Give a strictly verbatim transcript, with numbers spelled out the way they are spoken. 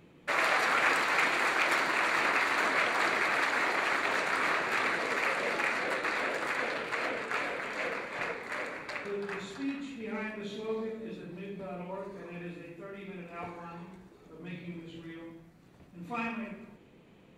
The speech behind the slogan is at M I G dot org, and it is a thirty minute outline of making this real. And finally,